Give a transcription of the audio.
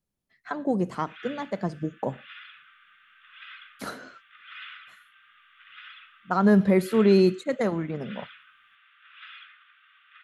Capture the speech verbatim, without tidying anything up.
한 곡이 다 끝날 때까지 못 꺼. 나는 벨소리 최대 울리는 거.